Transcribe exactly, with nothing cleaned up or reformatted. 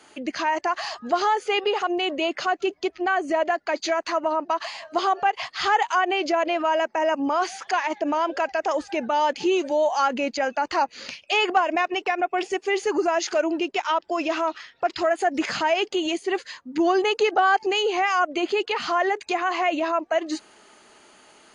दिखाया था, वहाँ से भी हमने देखा कि कितना ज़्यादा कचरा था वहाँ पर वहाँ पर हर आने जाने वाला पहला मास्क का एहतमाम करता था, उसके बाद ही वो आगे चलता था। एक बार मैं अपने कैमरा पर से फिर से गुजारिश करूँगी कि आपको यहाँ पर थोड़ा सा दिखाए कि ये सिर्फ बोलने की बात नहीं है, आप देखिए कि हालत क्या है यहाँ पर। जिस